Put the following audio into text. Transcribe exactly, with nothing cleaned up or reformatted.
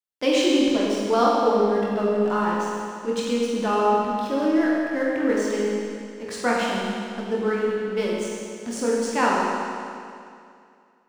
They should be placed well forward over the eyes, which gives the dog a peculiar characteristic expression of the breed, viz., a sort of scowl.